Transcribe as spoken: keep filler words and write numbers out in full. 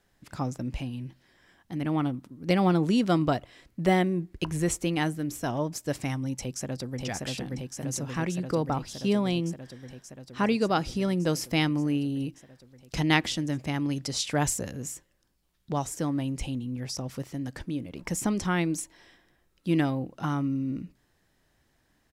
cause them pain. And they don't want to, they don't want to leave them, but them existing as themselves, the family takes it as a rejection. Takes it as a, so how do you go about healing? How do you go about healing those family connections and family distresses while still maintaining yourself within the community? Because sometimes, you know, um,